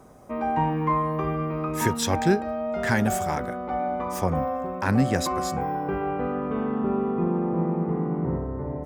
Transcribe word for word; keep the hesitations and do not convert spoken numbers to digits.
Für Zottel keine Frage von Anne Jaspersen.